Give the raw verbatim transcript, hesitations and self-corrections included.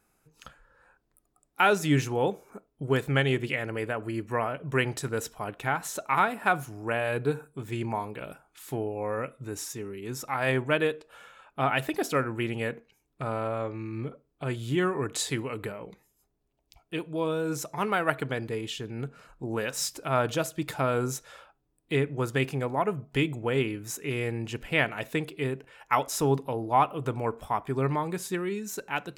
As usual, with many of the anime that we brought, bring to this podcast, I have read the manga for this series. I read it, uh, I think I started reading it um, a year or two ago. It was on my recommendation list uh, just because it was making a lot of big waves in Japan. I think it outsold a lot of the more popular manga series at the